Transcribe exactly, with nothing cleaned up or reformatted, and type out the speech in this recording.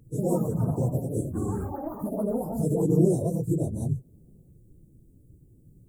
ที่ว่าเขาทำตัวปกติดีใครจะไปรู้แหละว่าเขาคิดแบบนั้น